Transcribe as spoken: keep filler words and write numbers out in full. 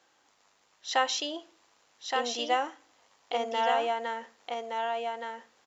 Shashi, Indira, and Narayana and Narayana.